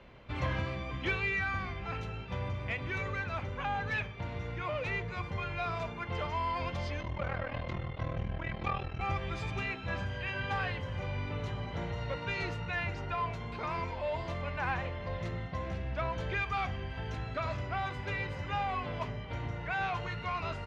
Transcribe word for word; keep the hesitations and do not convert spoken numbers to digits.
You're young and you're in a hurry. You're eager for love, but don't you worry. We both want the sweetness in life, but these things don't come overnight. Don't give up, 'cause love seems slow. Girl, we're gonna